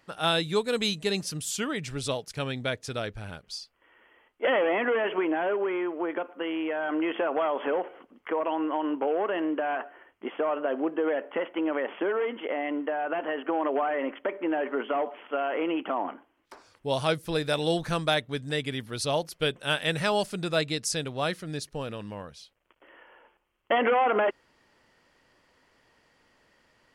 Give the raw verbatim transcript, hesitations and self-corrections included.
Uh, you're going to be getting some sewage results coming back today, perhaps. Yeah, Andrew, as we know, we, we got the um, New South Wales Health got on, on board and uh, decided they would do our testing of our sewage, and uh, that has gone away, and expecting those results uh, any time. Well, hopefully that'll all come back with negative results. But uh, and how often do they get sent away from this point on, Morris? Andrew, I'd imagine